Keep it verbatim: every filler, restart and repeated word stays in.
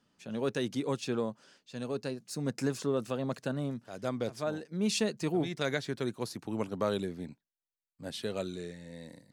שאני רואה את ההגיעות שלו, שאני רואה את תשומת לב שלו לדברים הקטנים. האדם בעצמו. אבל מי ש... תראו... אני התרגשתי יותר לקרוא סיפורים על רב אריה לוין, מאשר על...